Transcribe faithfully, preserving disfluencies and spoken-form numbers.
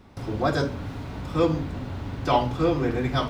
ผมว่าจะเพิ่มจองเพิ่มเลยนะครับ